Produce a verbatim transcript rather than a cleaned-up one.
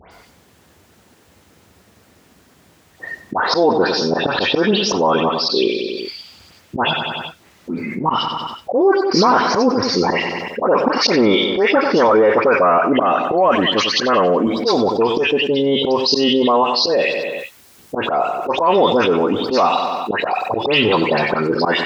まあ、そうですね。確かにそういうリスクもありますし、まあ、まあ、こうまあ、そうですね。まあ、でも確かに、生活費の割合、例えば、今、ごわり貯蓄なのを、いちをも強制的に投資に回して、なんか、そこはもう全部もういちは、なんか、保険料みたいな感じで毎月